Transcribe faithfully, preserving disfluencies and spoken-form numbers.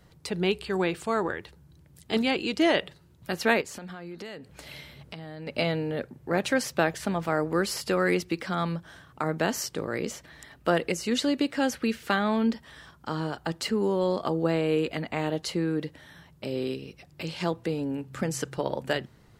to make your way forward. And yet you did. That's right. Somehow you did. And in retrospect, some of our worst stories become our best stories. But it's usually because we found uh, a tool, a way, an attitude, a, a helping principle that